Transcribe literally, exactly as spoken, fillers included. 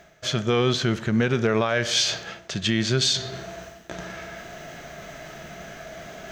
of those who've committed their lives to Jesus.